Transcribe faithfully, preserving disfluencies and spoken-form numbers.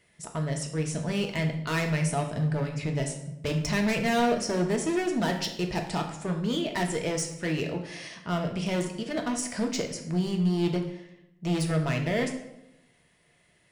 on this recently, and I myself am going through this big time right now. So this is as much a pep talk for me as it is for you, um, because even us coaches, we need these reminders.